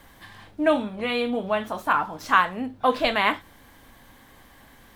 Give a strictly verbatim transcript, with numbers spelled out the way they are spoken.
หนุ่มในหมู่มวลสาวๆของฉันโอเคไหม